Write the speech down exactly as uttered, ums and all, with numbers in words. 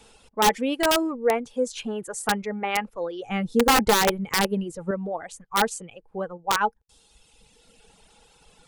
Rodrigo rent his chains asunder manfully, and Hugo died in agonies of remorse and arsenic with a wild